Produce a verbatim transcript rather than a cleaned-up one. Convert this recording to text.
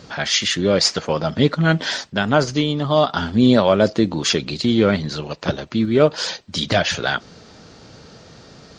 پرشیشویی ها استفاده میکنن. در نزد اینها اهمی حالت گوشه‌گیری یا انضباط طلبی یا دیده شده.